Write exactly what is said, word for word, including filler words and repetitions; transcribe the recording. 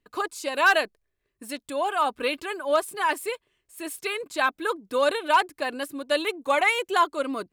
مےٚ كھوٚت شرارت ز ٹور آپریٹرن اوس نہٕ اسہ سسٹین چیپلُک دورٕ رد کرنس متعلق گۄڈے اطلاع کوٚرمت۔